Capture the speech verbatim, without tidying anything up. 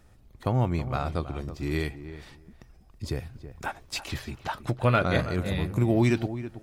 경험이 많아서 그런지 이제 나는 지킬 수 있다. 굳건하게 네, 이렇게 네. 그리고 오히려 또